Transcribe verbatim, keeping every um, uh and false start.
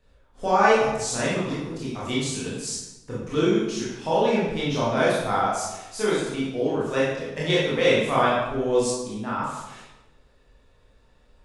Why, at the same obliquity of incidence, the blue should wholly impinge on those parts so as to be all reflected, and yet the red find pores enough